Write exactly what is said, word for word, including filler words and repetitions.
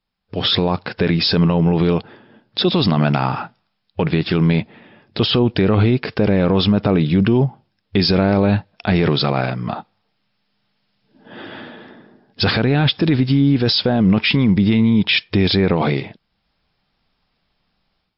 Posla, který se mnou mluvil, co to znamená? Odvětil mi, to jsou ty rohy, které rozmetaly Judu, Izraele a Jeruzalém. Zachariáš tedy vidí ve svém nočním vidění čtyři rohy.